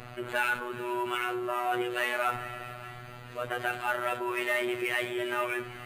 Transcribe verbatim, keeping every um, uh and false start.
تعبدوا مع الله غيره وتتقربوا إليه بأي نوع